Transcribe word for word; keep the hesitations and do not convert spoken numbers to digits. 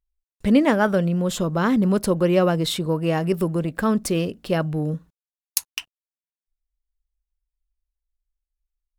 Penina Gathoni Muchomba nĩ mũtongoria wa gĩcigo gĩa Gĩthũngũri County, Kiambu.